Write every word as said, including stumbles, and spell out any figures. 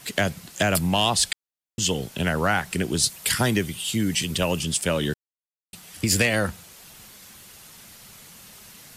at, at a mosque in Iraq, and it was kind of a huge intelligence failure. He's there.